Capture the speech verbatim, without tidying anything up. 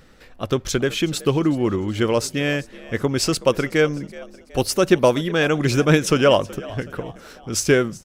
A to především z toho důvodu, že vlastně jako my se s Patrikem v podstatě bavíme jenom, když jdeme něco dělat. Jako, vlastně